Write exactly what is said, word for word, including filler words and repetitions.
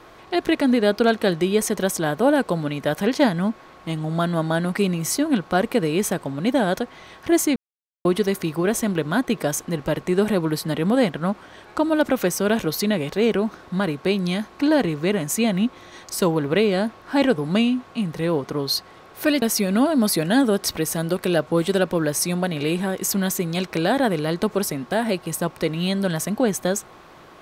El precandidato a la alcaldía se trasladó a la comunidad del Llano. En un mano a mano que inició en el parque de esa comunidad, recibió el apoyo de figuras emblemáticas del Partido Revolucionario Moderno, como la profesora Rosina Guerrero, Mari Peña, Claribel Anciani, Soul Brea, Jairo Dumé, entre otros. Felicitacionó emocionado, expresando que el apoyo de la población banileja es una señal clara del alto porcentaje que está obteniendo en las encuestas